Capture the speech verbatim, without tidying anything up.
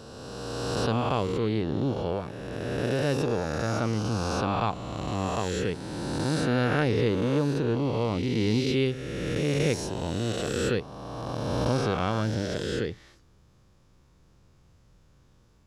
申报作业如何啊？在这个网站上面进行申报报税，那也可以利用这个入口网去连接 A X 网络缴税，同时把它完成缴税。